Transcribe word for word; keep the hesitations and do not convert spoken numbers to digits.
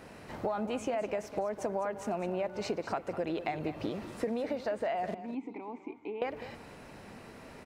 Wo am diesjährigen Sports Awards nominiert ist in der Kategorie M V P. Für mich ist das eine riesengroße Ehre.